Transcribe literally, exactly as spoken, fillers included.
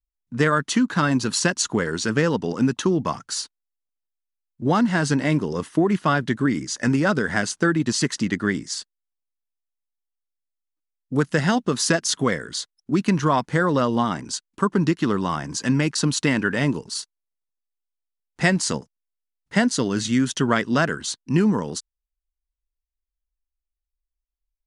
There are two kinds of set squares available in the toolbox. One has an angle of forty-five degrees and the other has thirty to sixty degrees. With the help of set squares, we can draw parallel lines, perpendicular lines, and make some standard angles. Pencil. Pencil is used to write letters, numerals,